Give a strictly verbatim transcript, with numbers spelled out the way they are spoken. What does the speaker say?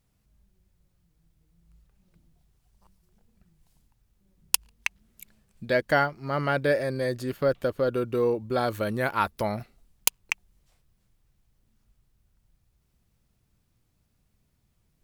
Ɖeka mama ɖe ene dzi ƒe teƒeɖoɖo blaeve nye atɔ̃.